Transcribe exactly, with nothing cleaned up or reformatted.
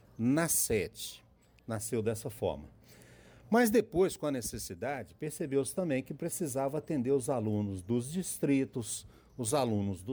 na sede. Nasceu dessa forma. Mas depois, com a necessidade, percebeu-se também que precisava atender os alunos dos distritos, os alunos do